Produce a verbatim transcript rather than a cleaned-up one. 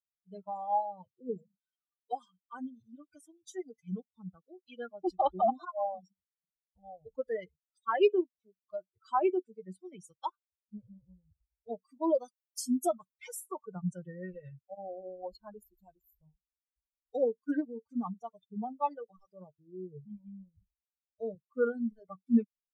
내가 오, 와 아니 이렇게 성추행을 대놓고 한다고? 이래가지고 너무 화가 나서 어. 그때 가이드북 가이드북이 내 손에 있었다? 응, 응, 응. 어 그걸로 나 진짜 막 팼어 그 남자를. 어, 어 잘했어 잘했어. 어 그리고 그 남자가 도망가려고 하더라고. 응, 응. 어 그런데 나 근데